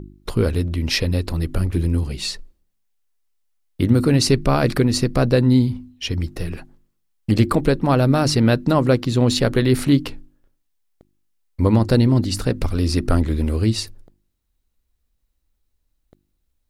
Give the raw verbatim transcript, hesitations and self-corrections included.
entre eux à l'aide d'une chaînette en épingle de nourrice. « Il ne me connaissait pas, elle ne connaissait pas Danny, gémit-elle. Il est complètement à la masse et maintenant, voilà qu'ils ont aussi appelé les flics. » Momentanément distrait par les épingles de nourrice,